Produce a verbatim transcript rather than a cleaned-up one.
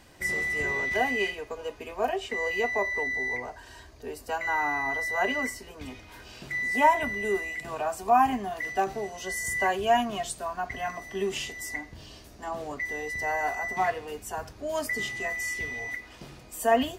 Сделала, да, я ее когда переворачивала, я попробовала, то есть она разварилась или нет. Я люблю ее разваренную до такого уже состояния, что она прямо плющится, вот, то есть отваливается от косточки, от всего. Солить